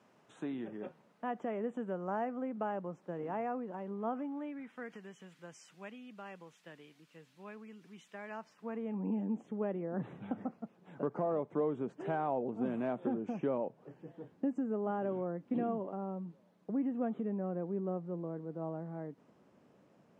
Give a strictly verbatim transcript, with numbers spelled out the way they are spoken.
See you here. I tell you, this is a lively Bible study. I always, I lovingly refer to this as the sweaty Bible study because, boy, we we start off sweaty and we end sweatier. Ricardo throws his towels in after the show. This is a lot of work. You know, um, we just want you to know that we love the Lord with all our hearts.